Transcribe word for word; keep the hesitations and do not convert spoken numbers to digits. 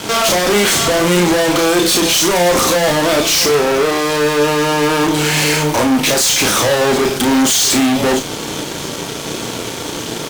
تاریخ با این واقعه تکرار خواهد شد. آن کس که خواب دوستی با